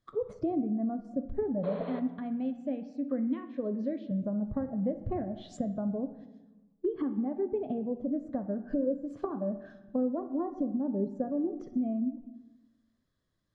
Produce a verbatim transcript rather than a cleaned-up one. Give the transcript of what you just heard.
Notwithstanding the most superlative and, I may say, supernatural exertions on the part of this parish, said Bumble, we have never been able to discover who is his father, or what was his mother's settlement name.